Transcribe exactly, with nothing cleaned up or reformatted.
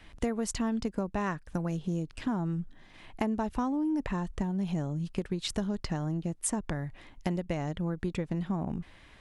There was time to go back the way he had come, and by following the path down the hill he could reach the hotel and get supper and a bed or be driven home.